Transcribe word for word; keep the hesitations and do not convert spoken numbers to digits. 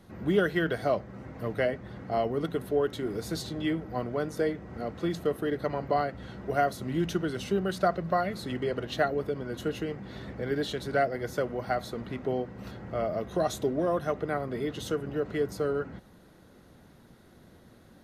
We are here to help. Okay, uh, we're looking forward to assisting you on Wednesday. Uh, please feel free to come on by. We'll have some YouTubers and streamers stopping by, so you'll be able to chat with them in the Twitch stream. In addition to that, like I said, we'll have some people uh, across the world helping out on the Asia server and European server.